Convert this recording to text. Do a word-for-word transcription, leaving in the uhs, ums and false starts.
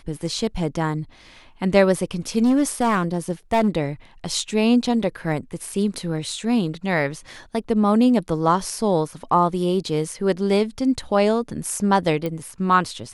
as the ship had done, and there was a continuous sound as of thunder, a strange undercurrent that seemed to her strained nerves like the moaning of the lost souls of all the ages who had lived and toiled and smothered in this monstrous